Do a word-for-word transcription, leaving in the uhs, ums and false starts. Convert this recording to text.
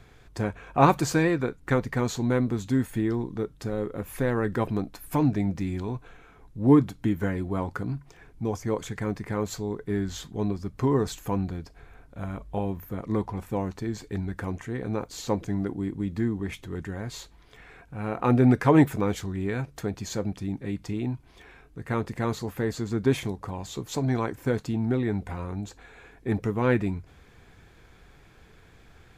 Uh, I have to say that County Council members do feel that uh, a fairer government funding deal would be very welcome. North Yorkshire County Council is one of the poorest funded uh, of uh, local authorities in the country, and that's something that we, we do wish to address. Uh, and in the coming financial year, twenty seventeen eighteen, the County Council faces additional costs of something like thirteen million pounds in providing